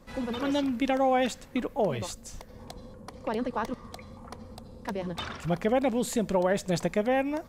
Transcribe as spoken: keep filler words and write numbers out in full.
Manda-me virar ao oeste, vir ao oeste. quarenta e quatro. Caverna. Uma caverna, vou sempre ao oeste nesta caverna.